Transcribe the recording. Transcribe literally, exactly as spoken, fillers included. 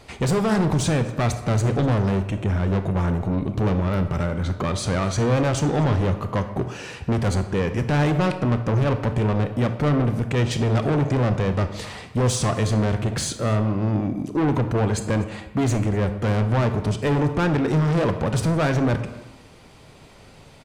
Ja se on vähän niin kuin se, että päästetään siihen oman leikkikehään joku vähän niin kuin tulemaan ämpäräidensä kanssa ja se ei ole enää sun oma hiekkakakku, mitä sä teet. Ja tää ei välttämättä ole helppo tilanne ja Permanent Vacationilla oli tilanteita, jossa esimerkiksi ähm, ulkopuolisten biisinkirjoittajien vaikutus ei ollut bändille ihan helppoa. Tästä on hyvä esimerkki.